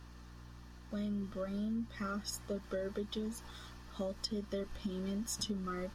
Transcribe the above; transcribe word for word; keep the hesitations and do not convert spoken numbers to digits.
When Brain passed, the Burbages halted their payments to Mark